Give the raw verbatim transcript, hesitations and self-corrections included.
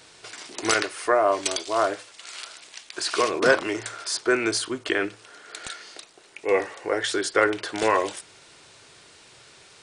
meine Frau, my wife, is going to let me spend this weekend, or we're actually starting tomorrow,